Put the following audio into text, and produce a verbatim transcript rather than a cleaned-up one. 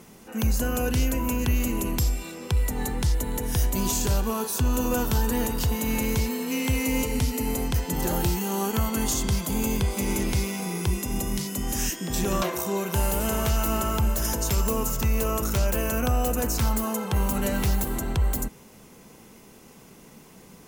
میذاری میری این شبا تو بغل کی داری آرامش میگیری جا خوردم تو گفتی آخر رابطمونه